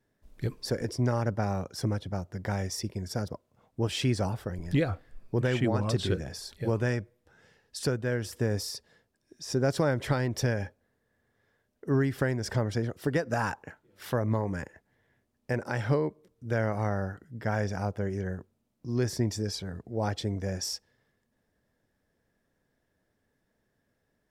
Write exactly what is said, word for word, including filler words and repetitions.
Yep. So it's not about so much about the guy seeking the sounds, but well, she's offering it. Yeah. Will they she want to do it. this? Yep. Will they? So there's this. So that's why I'm trying to reframe this conversation. Forget that for a moment. And I hope there are guys out there either listening to this or watching this